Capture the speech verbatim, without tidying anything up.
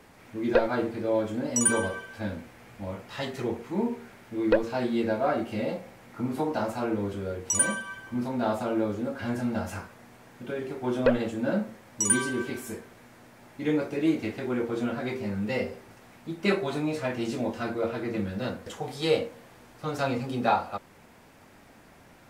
여기다가 이렇게 넣어주는 엔더 버튼, 뭐 타이트 로프, 그리고 요 사이에다가 이렇게 금속 나사를 넣어줘요. 이렇게 금속 나사를 넣어주는 간섭 나사, 또 이렇게 고정을 해주는 리지드 픽스, 이런 것들이 대퇴골에 고정을 하게 되는데, 이때 고정이 잘 되지 못하고 하게 되면은 초기에 손상이 생긴다.